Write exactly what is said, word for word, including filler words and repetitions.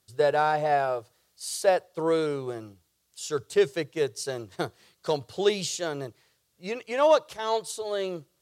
that I have sat through and certificates and completion. And you, you know what counseling